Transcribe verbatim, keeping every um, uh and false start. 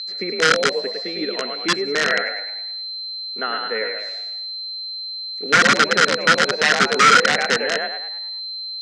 His people will succeed on his merit, not theirs. It wasn't until the twelve disciples were to cast their net